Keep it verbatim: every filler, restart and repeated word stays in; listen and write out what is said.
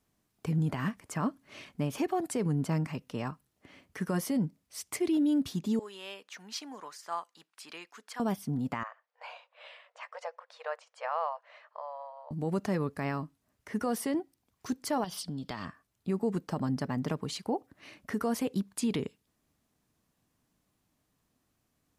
됩니다. 그쵸? 네, 세 번째 문장 갈게요. 그것은 스트리밍 비디오의 중심으로서 입지를 굳혀왔습니다. 네, 자꾸자꾸 길어지죠. 어, 뭐부터 해볼까요? 그것은 굳혀왔습니다. 요거부터 먼저 만들어 보시고 그것의 입지를